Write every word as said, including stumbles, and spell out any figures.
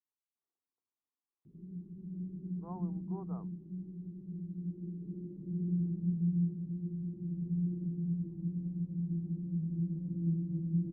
С Новым годом!